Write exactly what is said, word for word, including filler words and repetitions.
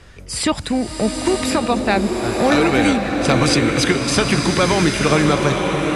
Surtout, on coupe son portable. On ah, l'oublie. C'est impossible. Parce que ça, tu le coupes avant, mais tu le rallumes après.